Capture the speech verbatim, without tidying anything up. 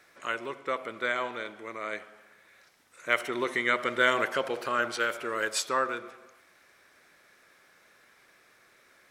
I looked up and down, and when I, after looking up and down a couple times after I had started,